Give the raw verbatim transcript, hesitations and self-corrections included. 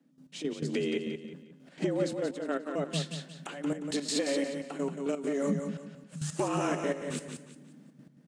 She was dead. He whispered to her corpse, I meant to say I will love you. Five.